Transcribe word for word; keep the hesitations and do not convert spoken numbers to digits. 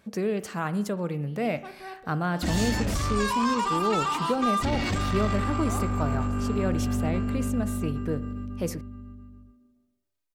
늘 잘 안 잊어버리는데 아마 정혜숙 씨 생일도 주변에서 다 기억을 하고 있을 거예요. 십이월 이십사일 크리스마스 이브 혜숙